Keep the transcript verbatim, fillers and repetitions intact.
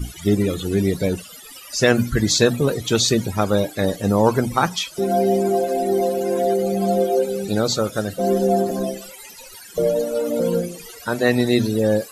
videos are really about. Sounded pretty simple. It just seemed to have a, a an organ patch, you know, so kind of, and then you needed a